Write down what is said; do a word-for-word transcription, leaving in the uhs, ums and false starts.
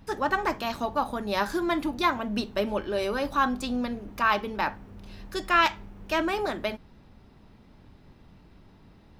รู้สึกว่าตั้งแต่แกคบกับคนเนี้ยคือมันทุกอย่างมันบิดไปหมดเลยเว้ยความจริงมันกลายเป็นแบบคือกลายแกไม่เหมือนเป็น